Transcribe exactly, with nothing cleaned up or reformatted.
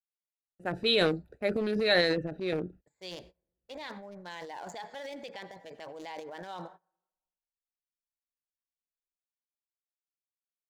Desafío. High School Musical, el desafío. Sí, era muy mala. O sea, Fer Dente canta espectacular, igual no vamos.